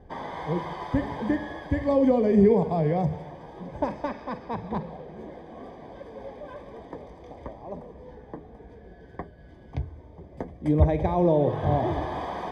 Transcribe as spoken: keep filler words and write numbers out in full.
激激激嬲咗李曉霞而家。原來係教路。哦。